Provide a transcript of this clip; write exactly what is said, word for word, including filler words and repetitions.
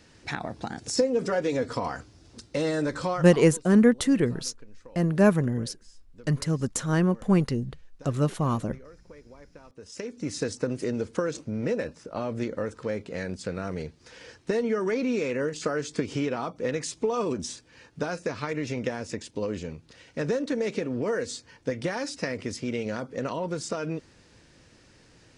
power plants. Think of driving a car, and the car but is under tutors and governors until the time appointed of the Father. The earthquake wiped out the safety systems in the first minute of the earthquake and tsunami. Then your radiator starts to heat up and explodes. That's the hydrogen gas explosion. And then to make it worse, the gas tank is heating up, and all of a sudden